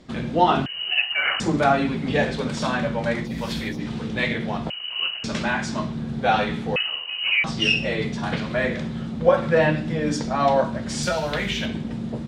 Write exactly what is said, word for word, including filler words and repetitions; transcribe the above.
and one. Maximum value we can get is when the sine of omega t plus phi is equal to negative one. It's a maximum value for velocity of a times omega. What then is our acceleration?